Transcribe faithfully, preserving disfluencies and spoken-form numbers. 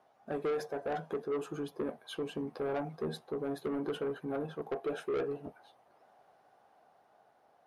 Hay que destacar que todos sus, sus integrantes tocan instrumentos originales o copias fidedignas.